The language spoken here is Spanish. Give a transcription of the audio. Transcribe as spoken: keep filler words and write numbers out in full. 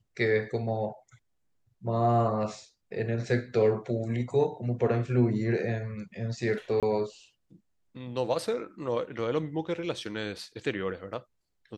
que es como más en el sector público, como para influir en, en ciertos... No va a ser, no, no es lo mismo que relaciones exteriores, ¿verdad? No,